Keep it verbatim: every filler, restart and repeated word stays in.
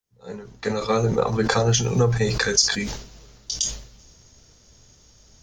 einem General im Amerikanischen Unabhängigkeitskrieg.